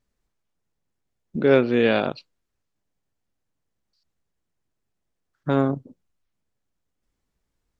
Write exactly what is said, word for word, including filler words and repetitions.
अरे यार। हाँ।